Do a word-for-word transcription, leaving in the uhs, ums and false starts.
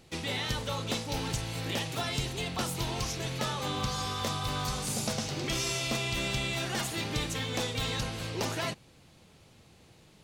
Вверх долгий путь, ряд твоих непослушных волос. Мир, ослепительный мир, уходи.